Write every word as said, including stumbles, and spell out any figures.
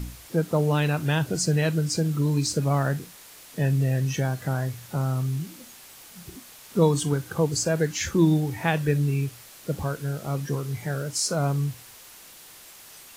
that they'll line up Matheson, Edmondson, Gouli, Savard, and then Xhekaj um, goes with Kovacevic, who had been the, the partner of Jordan Harris. Um,